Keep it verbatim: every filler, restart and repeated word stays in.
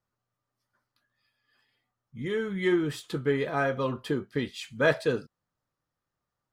You used to be able to pitch better.